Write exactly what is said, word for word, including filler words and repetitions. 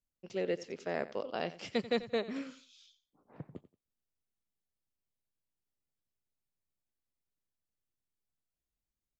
included, to be fair, but like